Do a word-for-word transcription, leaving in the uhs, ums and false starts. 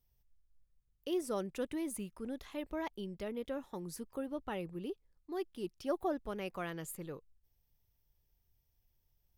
এই যন্ত্ৰটোৱে যিকোনো ঠাইৰ পৰা ইণ্টাৰনেটৰ সংযোগ কৰিব পাৰে বুলি মই কেতিয়াও কল্পনাই কৰা নাছিলোঁ।